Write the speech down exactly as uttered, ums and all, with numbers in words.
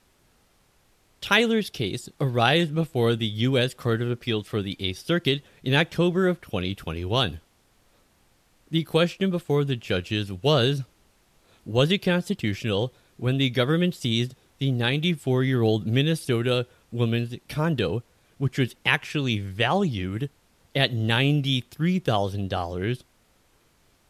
Tyler's case arrived before the U S Court of Appeals for the Eighth Circuit in October of twenty twenty-one. The question before the judges was, was it constitutional when the government seized the ninety-four-year-old Minnesota woman's condo, which was actually valued at ninety-three thousand dollars,